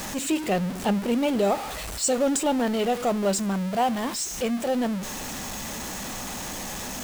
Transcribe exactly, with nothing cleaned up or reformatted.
classifiquen, en primer lloc, segons la manera com les membranes entren en